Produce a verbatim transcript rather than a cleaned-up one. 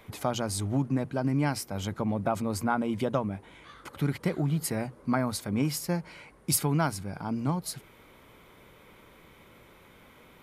Wytwarza złudne plany miasta, rzekomo dawno znane i wiadome, w których te ulice mają swe miejsce i swą nazwę, a noc